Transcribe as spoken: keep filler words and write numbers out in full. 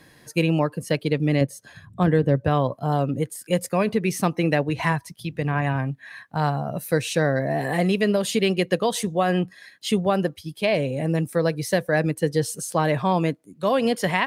getting more consecutive minutes under their belt. Um, it's it's going to be something that we have to keep an eye on uh, for sure. And even though she didn't get the goal, she won she won the P K. And then for, like you said, for Edmond to just slot it home, it going into half.